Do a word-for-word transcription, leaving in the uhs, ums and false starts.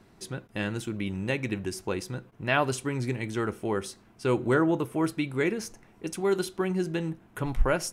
and this would be negative displacement. Now the spring is going to exert a force. So where will the force be greatest? It's where the spring has been compressed